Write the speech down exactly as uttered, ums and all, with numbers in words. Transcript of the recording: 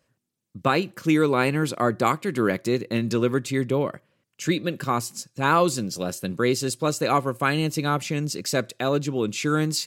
Bite Clear liners are doctor-directed and delivered to your door. Treatment costs thousands less than braces, plus they offer financing options, accept eligible insurance,